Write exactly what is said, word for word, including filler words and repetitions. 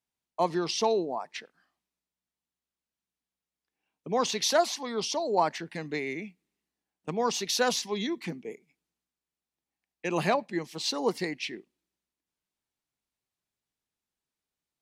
of your soul watcher. The more successful your soul watcher can be, the more successful you can be. It'll help you and facilitate you.